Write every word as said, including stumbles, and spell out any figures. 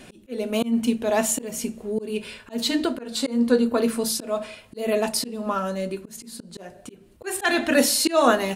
elementi per essere sicuri al cento per cento di quali fossero le relazioni umane di questi soggetti. Questa repressione